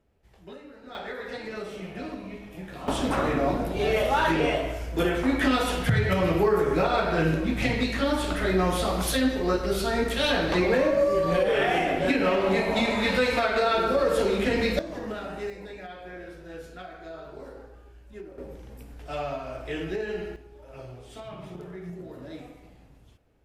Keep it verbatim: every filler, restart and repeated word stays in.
Believe it or not, everything else you do, you, you concentrate on it. Yeah, yes. But if you concentrate on the Word of God, then you can't be concentrating on something simple at the same time. Amen? Amen. You know, you, you, you think about God's Word, so you can't be thinking about anything out there that's, that's not God's Word. You know. Uh, and then uh, Psalms thirty-four and eight.